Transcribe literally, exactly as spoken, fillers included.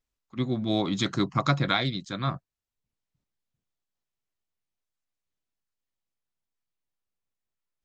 그리고 뭐 이제 그 바깥에 라인 있잖아.